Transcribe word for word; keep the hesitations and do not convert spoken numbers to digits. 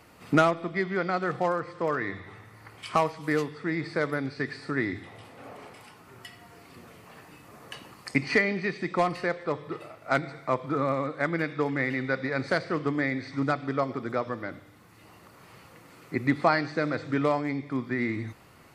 Now, to give you another horror story, House Bill three seven six three. It changes the concept of the, of the uh, eminent domain in that the ancestral domains do not belong to the government. It defines them as belonging to the